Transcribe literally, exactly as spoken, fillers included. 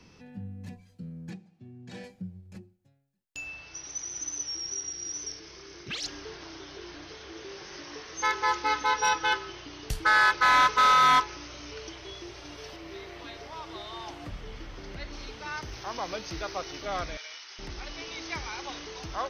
啊，慢慢饲甲大饲甲呢。啊，你你上来无？好。